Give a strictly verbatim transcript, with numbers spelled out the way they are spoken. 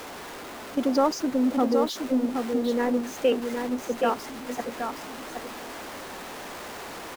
It has also been published, also been published in the United States, United States,